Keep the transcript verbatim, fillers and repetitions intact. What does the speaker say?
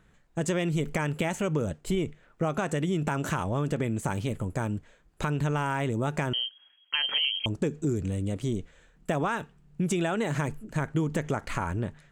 อาจจะเป็นเหตุการณ์แก๊สระเบิดที่เราก็อาจจะได้ยินตามข่าวว่ามันจะเป็นสาเหตุของการพังทลายหรือว่าการของตึกอื่นอะไรเงี้ยพี่แต่ว่าจริงๆแล้วเนี่ยหากหากดูจากหลักฐานน่ะ